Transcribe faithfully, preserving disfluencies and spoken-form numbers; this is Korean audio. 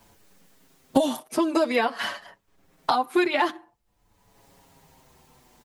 어, 정답이야. 아프리야.